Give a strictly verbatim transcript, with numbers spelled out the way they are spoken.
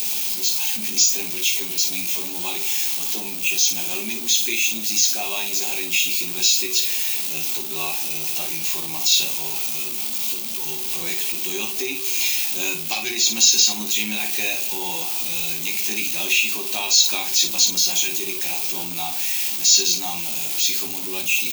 s ministrem Vlčkem, kde jsme informovali o tom, že jsme velmi úspěšní v získávání zahraničních investic. To byla ta informace o, o projektu Toyoty. Bavili jsme se samozřejmě také o některých dalších otázkách. Třeba jsme zařadili kratom na seznam psychomodulačních